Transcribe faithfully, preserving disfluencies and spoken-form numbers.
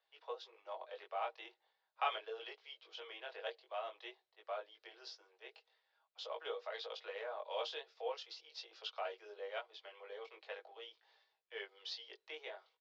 lige prøvet sådan, nå, er det bare det? Har man lavet lidt video, så minder det rigtig meget om det. Det er bare lige billedsiden væk. Og så oplever jeg faktisk også lærere, også forholdsvis I T-forskrækkede lærere, hvis man må lave sådan en kategori, øhm, sige, at det her,